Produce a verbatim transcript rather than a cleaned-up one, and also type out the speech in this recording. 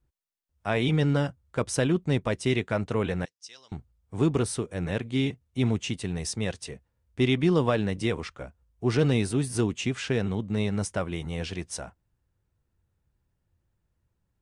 А именно, к абсолютной потере контроля над телом, выбросу энергии и мучительной смерти, перебила Вальна девушка, уже наизусть заучившая нудные наставления жреца.